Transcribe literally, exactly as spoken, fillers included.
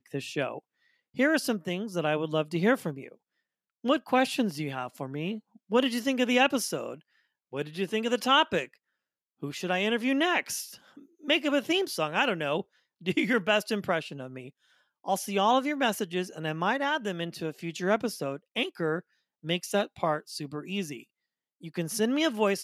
this show. Here are some things that I would love to hear from you. What questions do you have for me? What did you think of the episode? What did you think of the topic? Who should I interview next? Make up a theme song. I don't know. Do your best impression of me. I'll see all of your messages and I might add them into a future episode. Anchor makes that part super easy. You can send me a voice